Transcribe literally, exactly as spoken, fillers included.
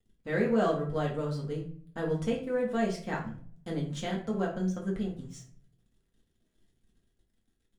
"Very well," replied Rosalie. "I will take your advice, Captain, and enchant the weapons of the Pinkies."